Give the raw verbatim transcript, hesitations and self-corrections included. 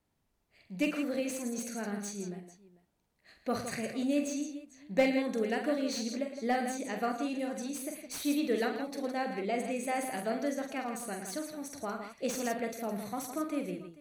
Découvrez son histoire intime. Portrait inédit, Belmondo l'incorrigible, lundi à vingt et une heures dix, suivi de l'incontournable L'As des As à vingt-deux heures quarante-cinq sur France trois et sur la plateforme France point T V.